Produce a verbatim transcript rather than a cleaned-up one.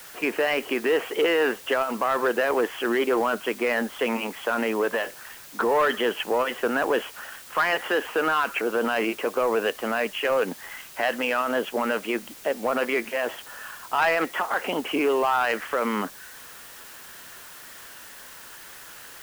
Thank you, thank you. This is John Barber. That was Sarita once again singing Sunny with that gorgeous voice. And that was Francis Sinatra the night he took over the Tonight Show and had me on as one of you, one of your guests. I am talking to you live from